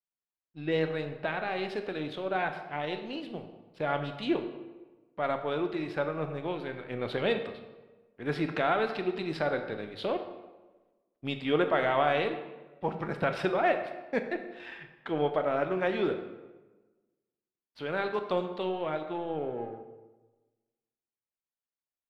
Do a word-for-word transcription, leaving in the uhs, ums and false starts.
le rentara ese televisor a, a él mismo, o sea, a mi tío, para poder utilizarlo en los negocios, en, en los eventos. Es decir, cada vez que él utilizara el televisor, mi tío le pagaba a él por prestárselo a él, como para darle una ayuda. Suena algo tonto, algo